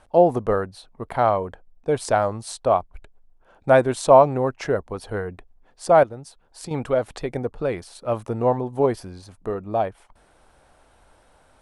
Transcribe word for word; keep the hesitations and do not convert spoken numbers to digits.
All the birds were cowed. Their sounds stopped. Neither song nor chirp was heard. Silence seemed to have taken the place of the normal voices of bird life.